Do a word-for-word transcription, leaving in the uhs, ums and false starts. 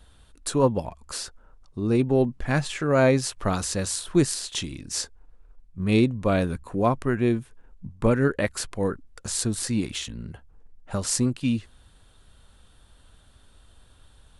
to a box labeled pasteurized processed Swiss cheese, made by the Cooperative Butter Export Association, Helsinki.